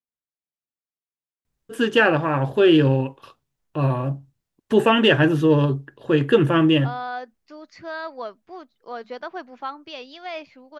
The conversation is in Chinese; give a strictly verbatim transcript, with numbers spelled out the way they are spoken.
自驾的话会有呃不方便，还是说会更方便？呃，租车我不，我觉得会不方便，因为如果